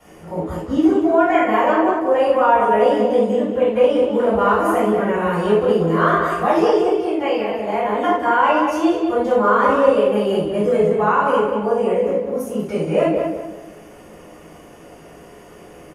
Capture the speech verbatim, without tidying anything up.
இது போன்ற நரம்பு குறைபாடுகளை இந்த இருப்பெட்டை மூலமாக சரி பண்ணலாம். எப்படின்னா, வலி இருக்கின்ற இடத்துல நல்லா காய்ச்சி கொஞ்சம் ஆரிய எண்ணெயை வெது வெதுவாக இருக்கும்போது எடுத்து பூசிட்டு